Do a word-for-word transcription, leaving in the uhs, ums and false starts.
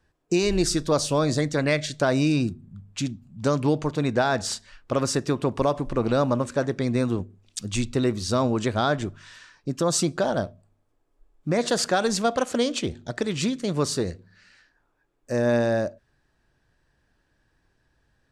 N situações, a internet está aí te dando oportunidades para você ter o teu próprio programa, não ficar dependendo de televisão ou de rádio. Então, assim, cara, mete as caras e vai para frente. Acredita em você. É...